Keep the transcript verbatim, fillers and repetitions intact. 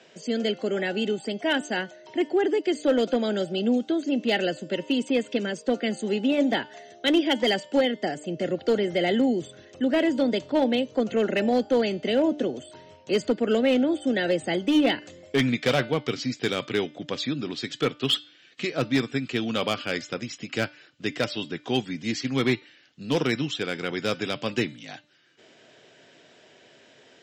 del coronavirus en casa, recuerde que solo toma unos minutos limpiar las superficies que más toca en su vivienda, manijas de las puertas, interruptores de la luz, lugares donde come, control remoto, entre otros. Esto por lo menos una vez al día. En Nicaragua persiste la preocupación de los expertos que advierten que una baja estadística de casos de COVID diecinueve no reduce la gravedad de la pandemia.